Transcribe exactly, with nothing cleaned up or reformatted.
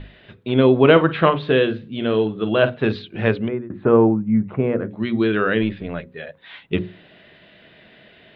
you know, whatever Trump says, you know, the left has, has made it so you can't agree with it or anything like that. If